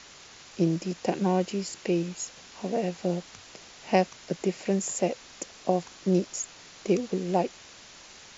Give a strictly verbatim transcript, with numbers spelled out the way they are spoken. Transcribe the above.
in the technology space, however, have A different set of needs they would like